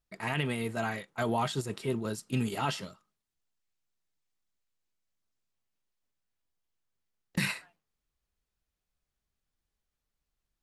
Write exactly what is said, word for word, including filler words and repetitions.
anime that I I watched as a kid was Inuyasha.